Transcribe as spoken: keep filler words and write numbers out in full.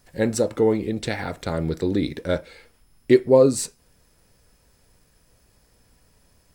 ends up going into halftime with the lead. Uh, it was